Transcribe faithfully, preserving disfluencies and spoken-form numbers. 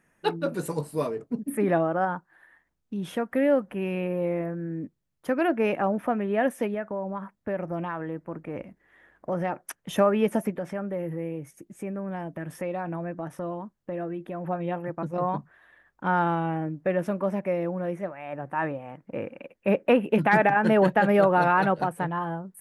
Y Empezamos suave. sí, la verdad. Y yo creo que, mm, yo creo que a un familiar sería como más perdonable, porque, o sea, yo vi esa situación desde si- siendo una tercera, no me pasó, pero vi que a un familiar le pasó. Ah, pero son cosas que uno dice, bueno, está bien, eh, eh, eh, está grande o está medio gaga, no pasa nada.